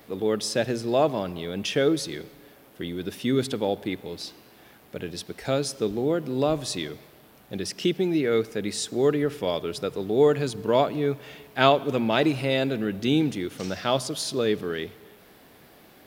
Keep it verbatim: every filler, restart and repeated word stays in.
The Lord set his love on you and chose you, for you were the fewest of all peoples. But it is because the Lord loves you and is keeping the oath that he swore to your fathers that the Lord has brought you out with a mighty hand and redeemed you from the house of slavery,